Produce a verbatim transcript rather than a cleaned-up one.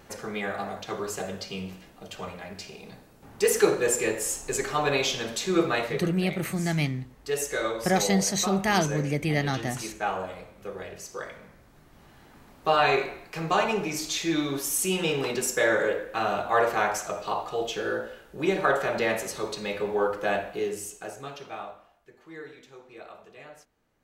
Premiere on October seventeenth of twenty nineteen. Disco Biscuits is a combination of two of my favorite Dormia things. Profundament, Disco, però sense soltar el butlletí de notes. Ballet, The Rite of Spring. By combining these two seemingly disparate uh, artifacts of pop culture, we at Hard Femme Dances hope to make a work that is as much about the queer utopia of the dance